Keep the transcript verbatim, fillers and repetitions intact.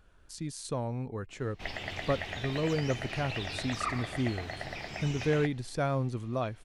ceased song or chirp, but the lowing of the cattle ceased in the fields, and the varied sounds of life